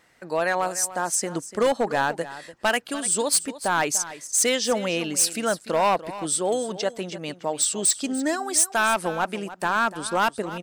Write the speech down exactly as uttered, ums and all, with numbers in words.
Agora ela está sendo prorrogada para que os hospitais, sejam eles filantrópicos ou de atendimento ao SUS, que não estavam habilitados lá pelo